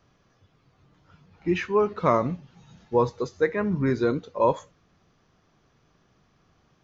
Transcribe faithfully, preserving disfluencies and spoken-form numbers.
Kishvar Khan was the second regent of